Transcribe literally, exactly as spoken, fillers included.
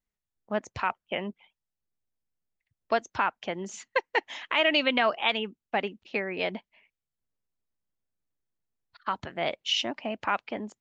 What's Popkins? What's Popkins? I don't even know anybody, period. Popovich. Okay, Popkins.